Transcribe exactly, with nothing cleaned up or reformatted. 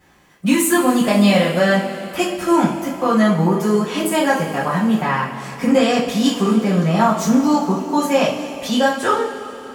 뉴스 보니까요 여러분, 태풍, 특보는 모두 해제가 됐다고 합니다. 근데 비, 구름 때문에요 중부 곳곳에 비가 좀